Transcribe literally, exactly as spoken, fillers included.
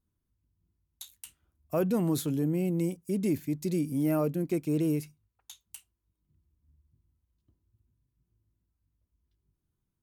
ọdún mùsùlùmí ní ìdí-l-fitri ìyẹn ọdún kékeré.